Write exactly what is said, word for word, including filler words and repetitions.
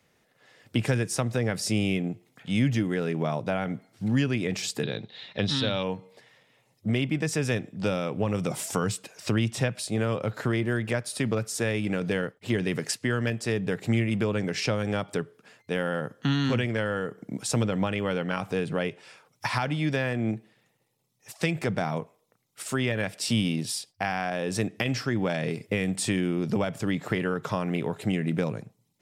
because it's something I've seen you do really well that I'm really interested in. And mm. so maybe this isn't the one of the first three tips, you know, a creator gets to, but let's say, you know, they're here, they've experimented, they're community building, they're showing up, they're they're mm. putting their some of their money where their mouth is, right? How do you then think about free N F Ts as an entryway into the Web three creator economy or community building?